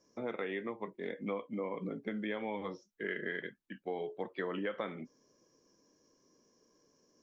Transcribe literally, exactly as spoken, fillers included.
de reírnos porque no, no, no entendíamos, eh, tipo, por qué olía tan,